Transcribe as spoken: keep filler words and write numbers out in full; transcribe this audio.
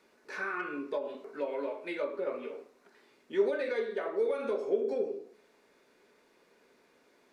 攤動落落呢個薑油。如果你嘅油嘅溫度好高，